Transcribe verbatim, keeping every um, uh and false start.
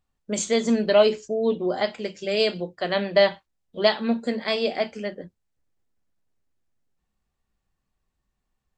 مش لازم دراي فود واكل كلاب والكلام ده. لا، ممكن اي اكل ده.